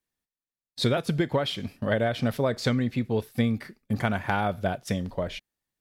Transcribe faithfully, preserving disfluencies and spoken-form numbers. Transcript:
So that's a big question, right, Ash? And I feel like so many people think and kind of have that same question.